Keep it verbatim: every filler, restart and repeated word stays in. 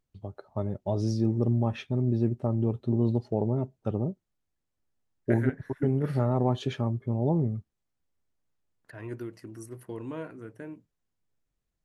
Bak hani Aziz Yıldırım Başkanım bize bir tane dört yıldızlı forma yaptırdı. O gün bugündür Fenerbahçe şampiyon olamıyor. Kanka dört yıldızlı forma zaten